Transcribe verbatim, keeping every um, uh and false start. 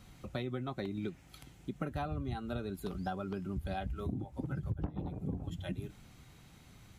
పైబడిన ఒక ఇల్లు. ఇప్పటి కాలంలో మీ అందరూ తెలుసు డబల్ బెడ్రూమ్ ఫ్లాట్లు, ఒక్కొక్కడికి ఒక డైనింగ్ రూమ్, స్టడీ